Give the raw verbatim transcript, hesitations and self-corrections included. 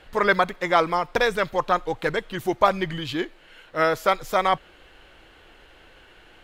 Problématique également très importante au Québec qu'il ne faut pas négliger. Euh, ça, ça n'a